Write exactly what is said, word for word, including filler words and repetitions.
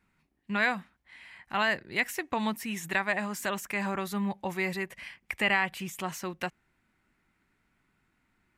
No jo, ale jak si pomocí zdravého selského rozumu ověřit, která čísla jsou ta